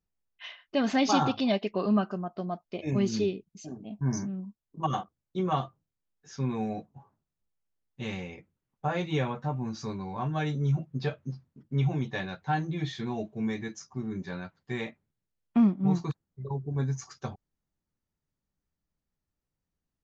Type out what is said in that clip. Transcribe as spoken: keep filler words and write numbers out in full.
でも最終まあ、的には結構うまくまとまって美味しうんいですよね。うん。うん。うん。まあ、今、その、ええ、パエリアは多分その、あんまり日本じゃ日本みたいな単粒種のお米で作るんじゃなくて、うんうん。もう少し違うお米で作った方